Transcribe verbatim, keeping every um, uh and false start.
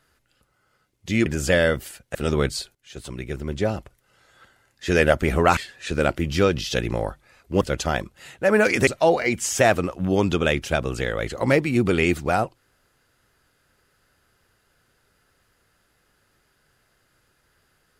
Do you deserve, in other words, should somebody give them a job? Should they not be harassed? Should they not be judged anymore? Once their time. Let me know what you think. oh eight seven, one eight eight, zero zero zero eight. Or maybe you believe, well,